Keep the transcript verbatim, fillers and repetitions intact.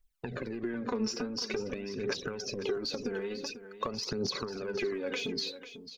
Equilibrium constants can be expressed in terms of the rate constants for larger reactions.